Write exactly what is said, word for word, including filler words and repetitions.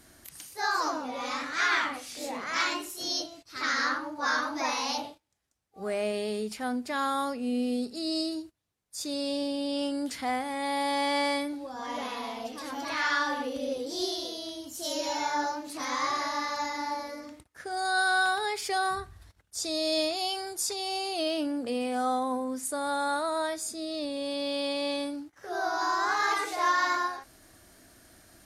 宋元二使安西，唐王维。渭城朝雨浥轻尘，渭城朝雨浥轻尘。客舍青青柳色新。